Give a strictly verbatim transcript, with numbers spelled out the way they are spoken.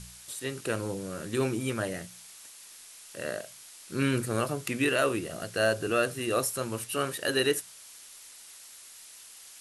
المصريين كانوا ليهم قيمة يعني. آه، امم كان رقم كبير قوي يعني وقتها. دلوقتي اصلا برشلونة مش قادر يدفع